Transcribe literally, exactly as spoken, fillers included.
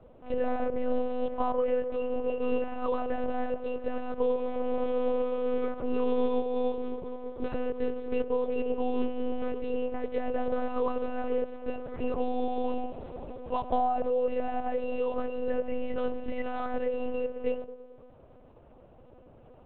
وقالوا يا أيها الذي نزل عليه الذكر